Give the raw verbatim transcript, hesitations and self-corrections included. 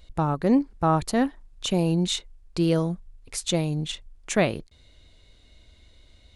bargain, barter, change, deal, exchange, trade.